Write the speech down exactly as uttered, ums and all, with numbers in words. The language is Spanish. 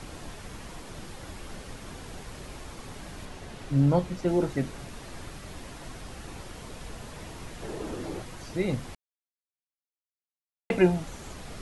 No estoy seguro si... Sí.